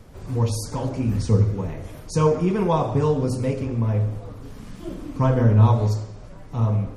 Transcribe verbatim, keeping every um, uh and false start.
more skulky sort of way. So even while Bill was making my primary novels, um,